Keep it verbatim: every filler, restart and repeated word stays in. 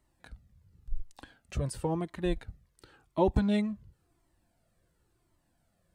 Transformer click, opening,